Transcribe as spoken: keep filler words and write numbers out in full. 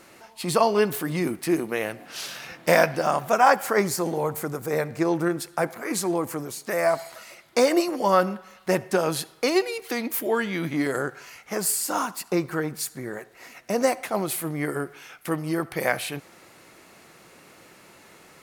She's all in for you too, man. And uh, but I praise the Lord for the Van Gilderns. I praise the Lord for the staff. Anyone that does anything for you here has such a great spirit. And that comes from your, from your passion.